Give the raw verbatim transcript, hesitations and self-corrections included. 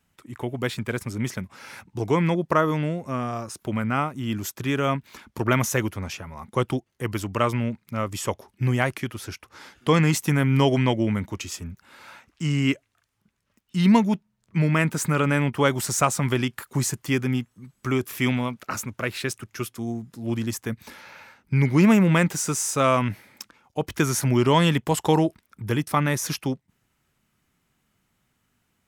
и колко беше интересно замислено. Благой много правилно а, спомена и илюстрира проблема с егото на Шямалан, което е безобразно а, високо. Но и ай кю-то също. Той наистина е много-много умен кучи син. И има го момента с нараненото его с аз съм велик, кои са тия да ми плюят филма, аз направих шесто чувство, луди ли сте. Но го има и момента с а, опита за самоирония или по-скоро дали това не е също